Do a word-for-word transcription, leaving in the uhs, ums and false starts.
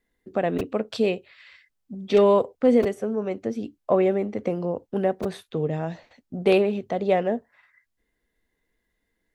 para mí porque yo, pues en estos momentos, y obviamente tengo una postura de vegetariana,